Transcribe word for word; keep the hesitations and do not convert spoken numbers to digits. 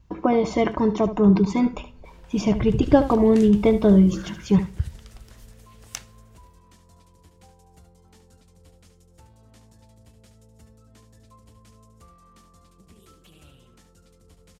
puede ser contraproducente si se critica como un intento de distracción.